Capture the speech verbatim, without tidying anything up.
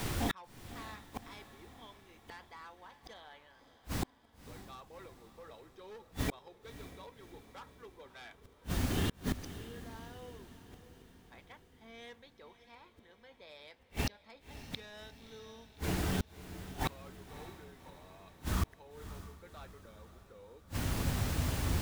Học ha, ai biểu môn người ta đau quá trời à. Người ta mới là người có lỗi trước, mà hung cái chân đấu như quần rắc luôn rồi nè. Chưa đâu, phải rách thêm mấy chỗ khác nữa mới đẹp, cho thấy hết trơn luôn. Ờ, tôi cố đi mà. Thôi, không dùng cái tay cho đều cũng được.